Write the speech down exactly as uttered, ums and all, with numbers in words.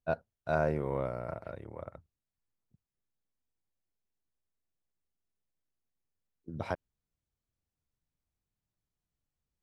أ- ايوه، ايوه. بحب.